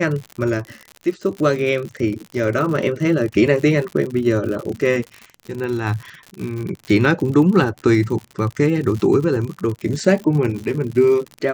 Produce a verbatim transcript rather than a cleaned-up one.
Anh mà là tiếp xúc qua game, thì nhờ đó mà em thấy là kỹ năng tiếng Anh của em bây giờ là ok. Cho nên là ừm, chị nói cũng đúng là tùy thuộc vào cái độ tuổi với lại mức độ kiểm soát của mình để mình đưa trao